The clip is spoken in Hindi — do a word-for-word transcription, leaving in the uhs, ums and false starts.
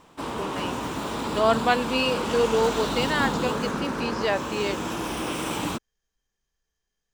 बिल्कुल नहीं। नॉर्मल भी जो लोग होते हैं ना आजकल कितनी फीस जाती है।